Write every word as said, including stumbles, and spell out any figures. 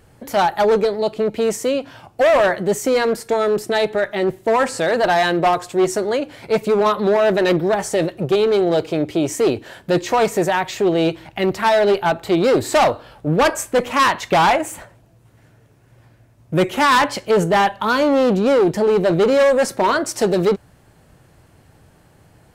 Uh, elegant looking P C, or the C M Storm Sniper Enforcer that I unboxed recently if you want more of an aggressive gaming looking P C. The choice is actually entirely up to you. So what's the catch, guys? The catch is that I need you to leave a video response to the video